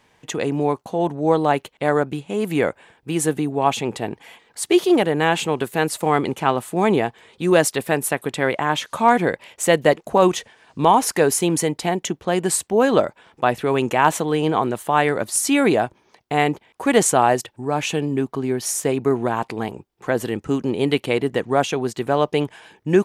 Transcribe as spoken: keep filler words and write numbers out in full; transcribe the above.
to a more Cold War-like era behavior vis-a-vis Washington. Speaking at a National Defense Forum in California, U S Defense Secretary Ash Carter said that, quote, Moscow seems intent to play the spoiler by throwing gasoline on the fire of Syria, and criticized Russian nuclear saber-rattling. President Putin indicated that Russia was developing nuclear